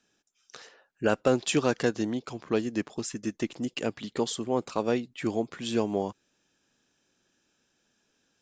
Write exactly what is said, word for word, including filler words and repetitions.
La peinture académique employait des procédés techniques impliquant souvent un travail durant plusieurs mois.